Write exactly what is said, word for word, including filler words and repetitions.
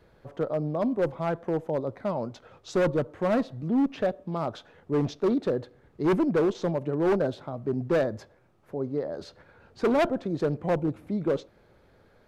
After a number of high-profile accounts saw their price blue check marks reinstated, even though some of their owners have been dead for years. Celebrities and public figures